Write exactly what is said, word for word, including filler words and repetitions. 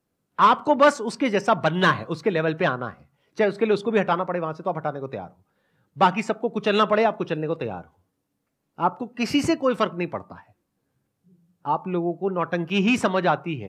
आपको बस उसके जैसा बनना है, उसके लेवल पे आना है, चाहे उसके लिए उसको भी हटाना पड़े वहां से तो आप हटाने को तैयार हो, बाकी सबको कुचलना पड़े आप कुचलने को तैयार हो। आपको किसी से कोई फर्क नहीं पड़ता है, आप लोगों को नौटंकी ही समझ आती है